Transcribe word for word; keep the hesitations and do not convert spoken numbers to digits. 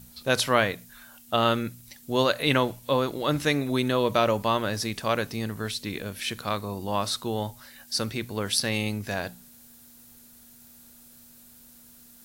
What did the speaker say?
That's right. Um, well, you know, one thing we know about Obama is he taught at the University of Chicago Law School. Some people are saying that